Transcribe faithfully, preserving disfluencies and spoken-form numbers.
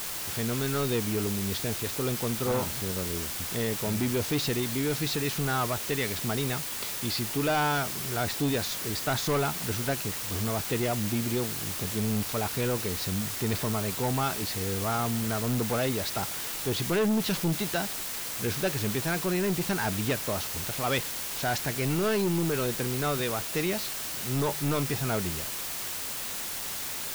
fenómeno de bioluminiscencia. Esto lo encontró ah, sí, vale. eh, con Vibrio fischeri. Vibrio fischeri es una bacteria que es marina, y si tú la, la estudias, está sola, resulta que es pues, una bacteria, un vibrio que tiene un flagelo que se, tiene forma de coma y se va nadando por ahí y ya está. Pero si pones muchas juntitas, resulta que se empiezan a coordinar y empiezan a brillar todas juntas a la vez. O sea, hasta que no hay un número determinado de bacterias, no, no empiezan a brillar.